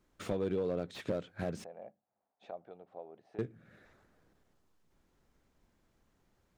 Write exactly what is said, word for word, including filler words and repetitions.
favori olarak çıkar her sene. Şampiyonluk favorisi.